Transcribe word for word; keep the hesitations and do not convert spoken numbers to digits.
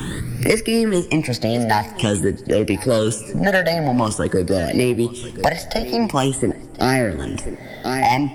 This game is interesting, not because it'll be close. Notre Dame will most likely blow at Navy, but it's taking place in Ireland. And